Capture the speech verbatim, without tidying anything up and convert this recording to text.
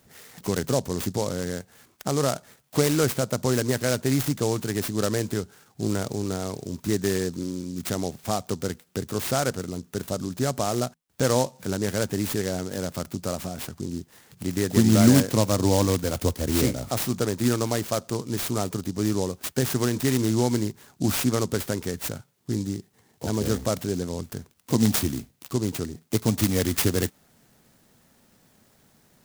corre troppo, non si può. Eh. Allora quello è stata poi la mia caratteristica, oltre che sicuramente una, una, un piede diciamo fatto per, per crossare, per, per fare l'ultima palla, però la mia caratteristica era, era far tutta la fascia, quindi l'idea di quindi lui trova il ruolo della tua carriera. Sì, assolutamente, io non ho mai fatto nessun altro tipo di ruolo, spesso e volentieri i miei uomini uscivano per stanchezza, quindi okay. La maggior parte delle volte. Cominci lì. Comincio lì. E continui a ricevere